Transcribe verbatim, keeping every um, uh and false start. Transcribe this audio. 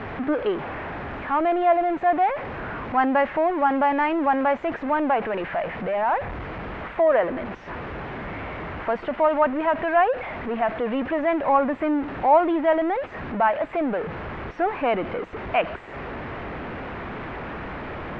to A. How many elements are there? one by four, one by nine, one by six, one by twenty-five. There are four elements. First of all, what we have to write? We have to represent all, this in, all these elements by a symbol. So here it is, X.